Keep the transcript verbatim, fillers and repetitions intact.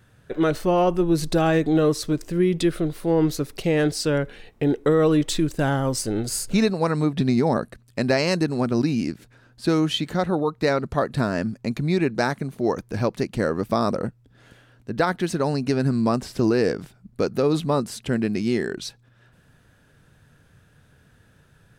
My father was diagnosed with three different forms of cancer in early two thousands. He didn't want to move to New York, and Diane didn't want to leave. So she cut her work down to part-time and commuted back and forth to help take care of her father. The doctors had only given him months to live, but those months turned into years.